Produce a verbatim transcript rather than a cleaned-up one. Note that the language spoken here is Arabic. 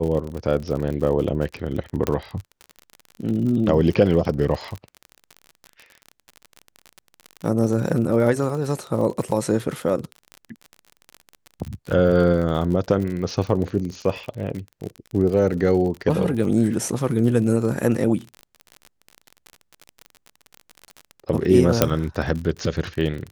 الصور بتاعت زمان بقى والأماكن اللي احنا بنروحها أو مم. اللي كان الواحد بيروحها. انا زهقان اوي، عايز عايز أطلع اطلع اسافر فعلا. آه عامة السفر مفيد للصحة يعني و- ويغير جو كده السفر و... جميل، السفر جميل ان انا زهقان قوي. طب طب ايه ايه بقى؟ مثلا تحب تسافر فين